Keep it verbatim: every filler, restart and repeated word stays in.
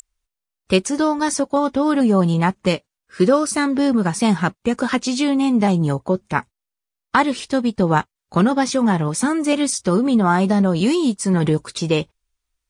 鉄道がそこを通るようになって、不動産ブームがせんはっぴゃくはちじゅうねんだいに起こった。ある人々は、この場所がロサンゼルスと海の間の唯一の緑地で、